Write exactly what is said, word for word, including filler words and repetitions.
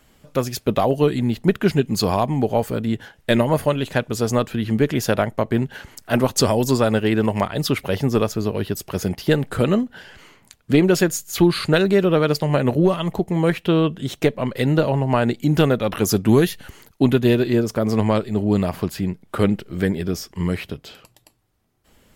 dass ich es bedauere, ihn nicht mitgeschnitten zu haben, worauf er die enorme Freundlichkeit besessen hat, für die ich ihm wirklich sehr dankbar bin, einfach zu Hause seine Rede nochmal einzusprechen, sodass wir sie euch jetzt präsentieren können. Wem das jetzt zu schnell geht oder wer das nochmal in Ruhe angucken möchte, ich gebe am Ende auch nochmal eine Internetadresse durch, unter der ihr das Ganze nochmal in Ruhe nachvollziehen könnt, wenn ihr das möchtet.